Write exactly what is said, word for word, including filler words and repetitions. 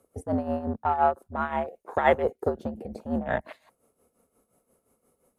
is the name of my private coaching container.